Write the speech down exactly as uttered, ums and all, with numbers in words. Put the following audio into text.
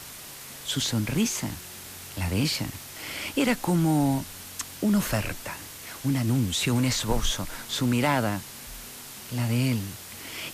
Su sonrisa, la de ella, era como una oferta, un anuncio, un esbozo. Su mirada, la de él,